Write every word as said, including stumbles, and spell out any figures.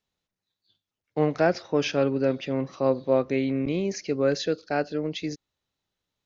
اونقدر خوشحال بودم که اون خواب واقعی نیست که باعث شد قدر اون چیز